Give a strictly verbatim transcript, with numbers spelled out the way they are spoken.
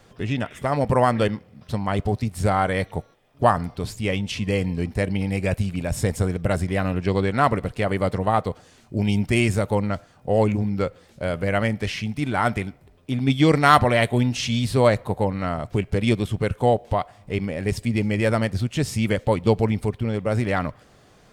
Regina, stavamo provando a, insomma, a ipotizzare, ecco, quanto stia incidendo in termini negativi l'assenza del brasiliano nel gioco del Napoli, perché aveva trovato un'intesa con Højlund eh, veramente scintillante. Il, il miglior Napoli ha coinciso, ecco, con uh, quel periodo Supercoppa e im- le sfide immediatamente successive, e poi dopo l'infortunio del brasiliano